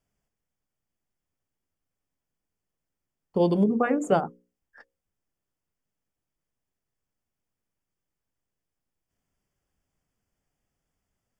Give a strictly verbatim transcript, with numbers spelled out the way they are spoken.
Todo mundo vai usar.